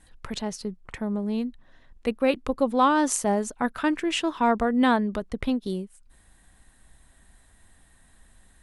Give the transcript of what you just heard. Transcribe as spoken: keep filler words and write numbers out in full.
protested Tourmaline. The Great Book of Laws says our country shall harbor none but the Pinkies.